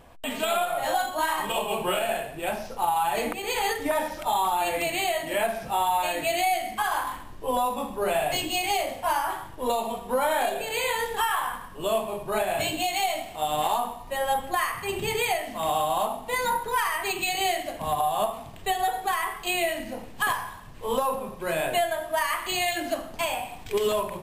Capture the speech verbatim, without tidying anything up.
Philip Glass. Loaf of bread. Yes, I. Think it is. Yes, I. Think it is. Yes, I. Think it is. Ah. Loaf of bread. Think it is. Ah. Loaf of bread. Think it is. Ah. Loaf of bread. Think it is. Ah. Philip Glass. Think it is. Ah. Philip Glass. Think it is. Ah. Philip Glass is. Ah. Loaf of bread. Philip Glass is. Eh. Loaf of